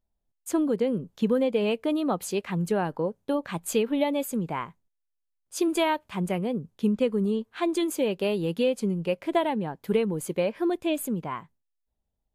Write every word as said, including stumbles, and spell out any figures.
송구 등 기본에 대해 끊임없이 강조하고 또 같이 훈련했습니다. 심재학 단장은 김태군이 한준수에게 얘기해 주는 게 크다라며 둘의 모습에 흐뭇해했습니다.